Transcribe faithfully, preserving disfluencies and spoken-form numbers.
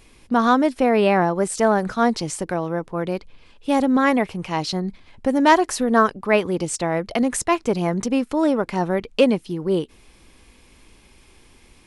Mohamed Ferreira was still unconscious, the girl reported. He had a minor concussion, but the medics were not greatly disturbed and expected him to be fully recovered in a few weeks.